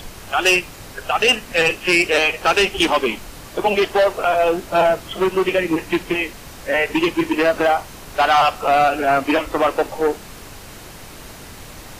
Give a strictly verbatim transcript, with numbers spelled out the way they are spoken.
তাহলে তাদের যে তাদের কি হবে। এবং এরপর শুভেন্দু অধিকারীর নেতৃত্বে বিজেপির বিধায়করা তারা বিধানসভার পক্ষ